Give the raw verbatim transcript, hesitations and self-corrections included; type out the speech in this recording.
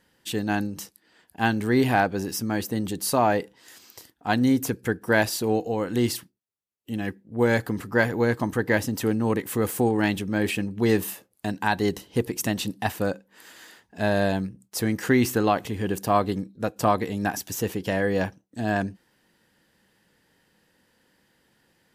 and and rehab, as it's the most injured site, I need to progress or or at least, you know, work and progress work on progressing to a Nordic through a full range of motion with an added hip extension effort, um, to increase the likelihood of targeting that targeting that specific area. Um,